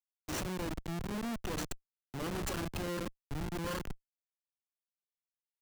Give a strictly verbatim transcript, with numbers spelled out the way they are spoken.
Sunday evening, just a moment until New York